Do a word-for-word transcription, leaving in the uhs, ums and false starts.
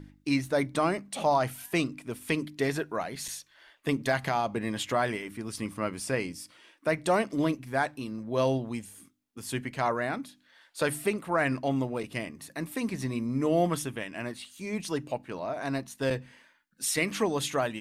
is they don't tie Finke, the Finke Desert Race, think Dakar, but in Australia, if you're listening from overseas, they don't link that in well with the Supercar round. So Finke ran on the weekend, and Finke is an enormous event, and it's hugely popular, and it's the Central Australia